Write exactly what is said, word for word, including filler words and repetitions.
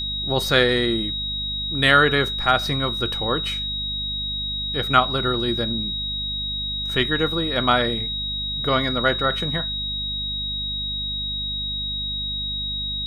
we'll say, narrative passing of the torch. If not literally, then figuratively. Am I going in the right direction here?